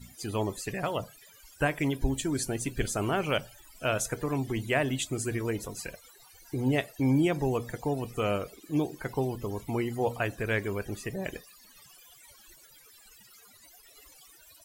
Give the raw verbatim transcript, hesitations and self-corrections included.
сезонов сериала так и не получилось найти персонажа, э, с которым бы я лично зарелейтился. У меня не было какого-то, ну, какого-то вот моего альтер-эго в этом сериале.